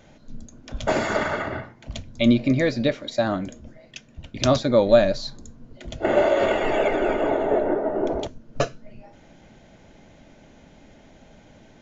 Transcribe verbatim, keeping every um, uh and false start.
And you can hear it's a different sound. You can also go less.